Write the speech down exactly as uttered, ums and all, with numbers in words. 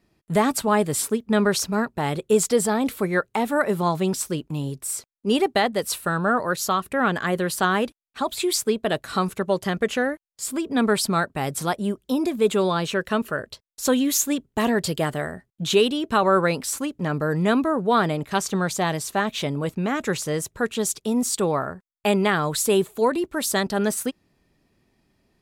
That's why the Sleep Number Smart Bed is designed for your ever-evolving sleep needs. Need a bed that's firmer or softer on either side? Helps you sleep at a comfortable temperature? Sleep Number Smart Beds let you individualize your comfort, so you sleep better together. J D Power ranks Sleep Number number one in customer satisfaction with mattresses purchased in-store. And now save forty percent on the Sleep